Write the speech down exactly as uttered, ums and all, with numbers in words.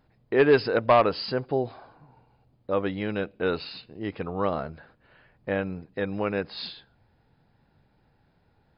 It is about as simple of a unit as you can run. And and when it's